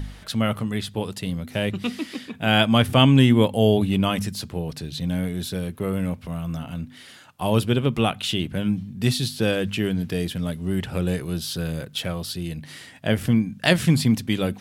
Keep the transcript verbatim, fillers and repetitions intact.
Somewhere I couldn't really support the team, okay? uh, my family were all United supporters, you know, it was uh, growing up around that, and I was a bit of a black sheep, and this is uh, during the days when like Ruud Gullit was uh, Chelsea, and everything everything seemed to be like